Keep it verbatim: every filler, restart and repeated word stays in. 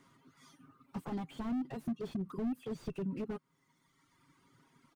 Auf einer kleinen öffentlichen Grünfläche gegenüber